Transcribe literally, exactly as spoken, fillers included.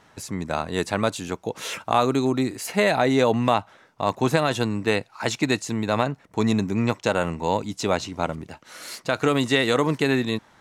습니다. 예, 잘 맞춰주셨고. 아, 그리고 우리 새 아이의 엄마, 아, 고생하셨는데 아쉽게 됐습니다만 본인은 능력자라는 거 잊지 마시기 바랍니다. 자, 그러면 이제 여러분께 드리는